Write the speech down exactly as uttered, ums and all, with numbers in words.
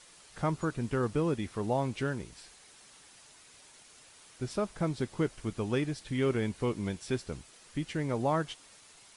comfort and durability for long journeys. The S U V comes equipped with the latest Toyota infotainment system, featuring a large